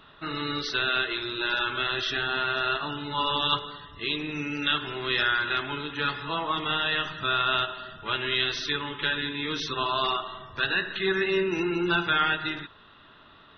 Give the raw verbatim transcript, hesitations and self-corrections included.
إلا ما شاء الله إنه يعلم الجهر وما يخفى ونيسرك لليسرى فذكر إن نفعت